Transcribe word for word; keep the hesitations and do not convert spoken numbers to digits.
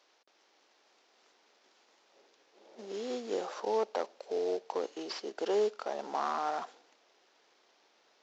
видео фото куклы из игры кальмара